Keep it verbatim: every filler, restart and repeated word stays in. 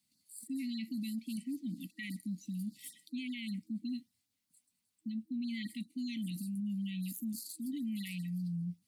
คือยังไงคือบางทีถ้าสมมติการครูเขาแย่ครูก็แล้วครูมีนัดกับเพื่อนหรือครูงงอะไรอย่างเงี้ยครูต้องทำไงนะ